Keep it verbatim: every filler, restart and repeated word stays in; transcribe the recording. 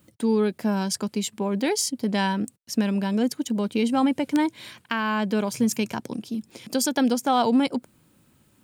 túr k Scottish Borders, teda smerom k Anglicku, čo bolo tiež veľmi pekné, a do Roslinskej kaplnky. To sa tam dostala úplne